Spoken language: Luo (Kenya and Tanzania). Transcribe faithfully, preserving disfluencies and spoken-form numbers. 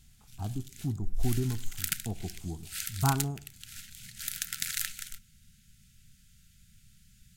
adhi kudho kode mafu oko kuome. Bang'e